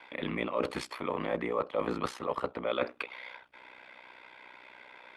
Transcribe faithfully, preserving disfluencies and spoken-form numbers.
المين ارتست في الاغنيه دي هو ترافيس، بس لو خدت بالك